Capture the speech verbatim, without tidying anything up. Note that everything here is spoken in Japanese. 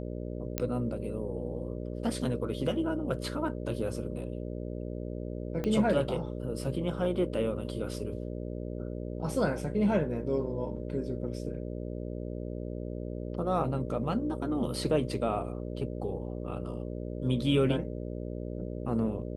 マップなんだけど、確かね、これ左側の方が近かった気がするんだよね。先に入れた。先に入れたような気がする。あ、そうだね、先に入るね、道路の形状からして。ただ、なんか真ん中の市街地が結構、あの、右寄り、あの、